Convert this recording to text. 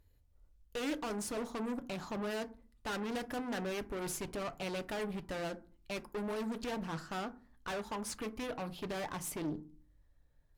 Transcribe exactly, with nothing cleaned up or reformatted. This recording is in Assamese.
এই অঞ্চলসমূহ এসময়ত তামিলাকাম নামেৰে পৰিচিত এলেকাৰ ভিতৰত এক উমৈহতীয়া ভাষা আৰু সংস্কৃতিৰ অংশীদাৰ আছিল।